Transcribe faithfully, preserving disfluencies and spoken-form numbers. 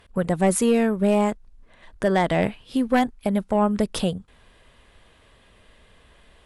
When the vizier read the letter, he went and informed the king.